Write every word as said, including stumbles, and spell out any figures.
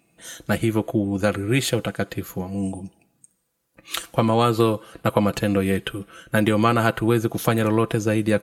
na hivyo kudhalilisha utakatifu wa Mungu kwa mawazo na kwa matendo yetu. Na ndio maana hatuwezi kufanya lolote zaidi ya